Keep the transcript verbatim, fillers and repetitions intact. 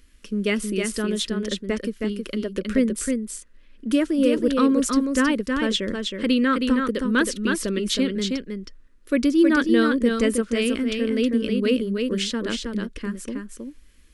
can guess the astonishment of Bécafigue and of the prince. Guerrier would almost have died of pleasure had he not thought that it must be some enchantment. For did he not know that Désirée and her lady-in-waiting were shut up in the castle?